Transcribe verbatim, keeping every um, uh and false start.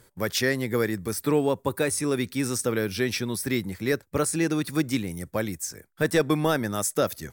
В отчаянии говорит Быстрова, пока силовики заставляют женщину средних лет проследовать в отделение полиции. «Хотя бы мамин оставьте»,